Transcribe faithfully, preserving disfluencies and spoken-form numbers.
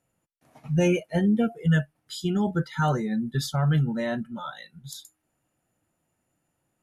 They end up in a penal battalion disarming land mines.